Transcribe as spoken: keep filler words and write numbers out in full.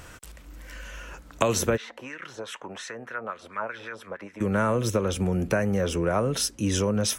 Els baixkirs es concentren als marges meridionals de les muntanyes Urals i zones